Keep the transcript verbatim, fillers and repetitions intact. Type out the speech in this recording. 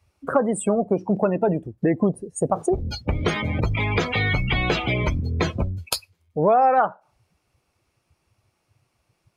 tradition que je comprenais pas du tout. Mais écoute, c'est parti. Voilà.